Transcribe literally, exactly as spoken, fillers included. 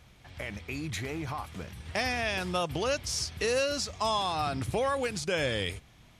and A J Hoffman. And the Blitz is on for Wednesday,